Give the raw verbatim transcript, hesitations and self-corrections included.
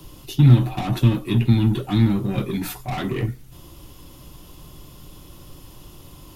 Kinopater Edmund Angerer in Frage.